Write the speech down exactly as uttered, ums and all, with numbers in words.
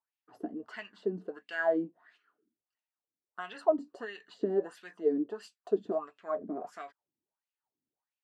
I set intentions for the day. I just wanted to share this with you and just touch on the point about self.